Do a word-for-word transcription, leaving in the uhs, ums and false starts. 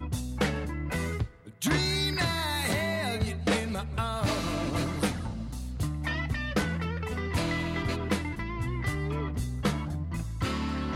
Dreamed I held you in my arms.